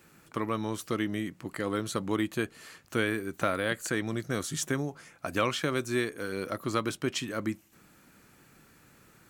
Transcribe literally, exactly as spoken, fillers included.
problémov, s ktorými, pokiaľ viem, sa boríte, to je tá reakcia imunitného systému. A ďalšia vec je, ako zabezpečiť, aby